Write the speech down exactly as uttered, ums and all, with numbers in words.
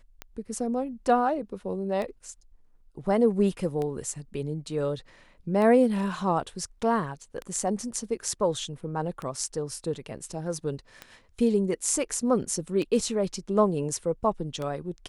because I might die before the next." When a week of all this had been endured, Mary in her heart was glad that the sentence of expulsion from Manor Cross still stood against her husband, feeling that six months of reiterated longings for a Popenjoy would